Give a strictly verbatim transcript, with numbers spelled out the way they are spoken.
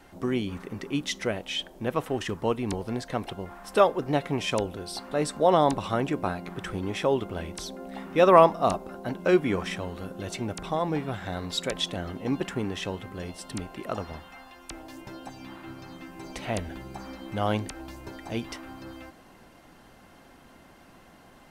Breathe into each stretch, never force your body more than is comfortable. Start with neck and shoulders. Place one arm behind your back between your shoulder blades. The other arm up and over your shoulder, letting the palm of your hand stretch down in between the shoulder blades to meet the other one. ten, nine, eight,